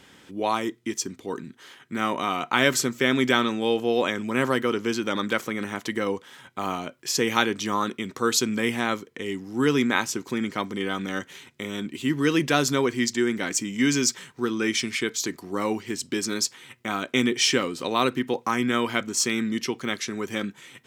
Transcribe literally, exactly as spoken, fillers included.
why it's important. Now, uh, I have some family down in Louisville, and whenever I go to visit them, I'm definitely going to have to go uh, say hi to John in person. They have a really massive cleaning company down there, and he really does know what he's doing, guys. He uses relationships to grow his business, uh, and it shows. A lot of people I know have the same mutual connection with him,